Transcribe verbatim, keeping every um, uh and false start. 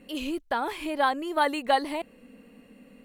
ਇਹ ਤਾਂ ਹੈਰਾਨੀ ਵਾਲੀ ਗੱਲ ਹੈ!